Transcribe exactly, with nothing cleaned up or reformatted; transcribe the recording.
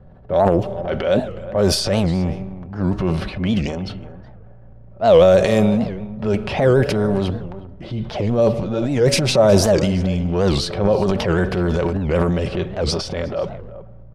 Donald, I bet. Probably the same group of comedians. Oh, uh, and the character was, he came up, with, the exercise that evening was come up with a character that would never make it as a stand-up.